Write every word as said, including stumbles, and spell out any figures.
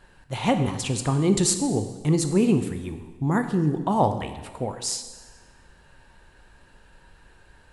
The headmaster's gone into school and is waiting for you, marking you all late, of course.